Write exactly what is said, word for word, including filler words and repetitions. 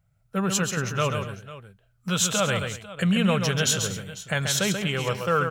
The researchers noted the study, immunogenicity, and safety of a third